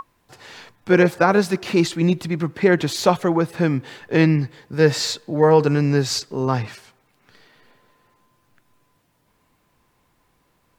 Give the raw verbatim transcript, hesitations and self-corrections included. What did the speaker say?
But if that is the case, we need to be prepared to suffer with him in this world and in this life.